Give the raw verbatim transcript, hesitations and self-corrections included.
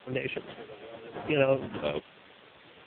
Nation. You know, uh,